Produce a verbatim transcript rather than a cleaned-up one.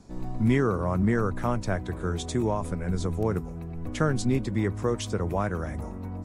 Mirror-on-mirror contact occurs too often and is avoidable. Turns need to be approached at a wider angle.